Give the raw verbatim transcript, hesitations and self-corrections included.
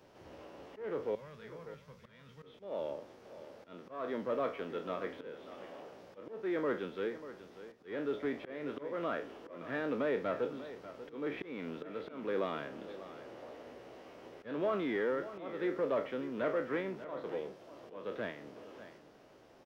Heretofore, the orders for planes were small, and volume production did not exist. But with the emergency, the industry changed overnight from handmade methods to machines and assembly lines. In one year, quantity production never dreamed possible was attained.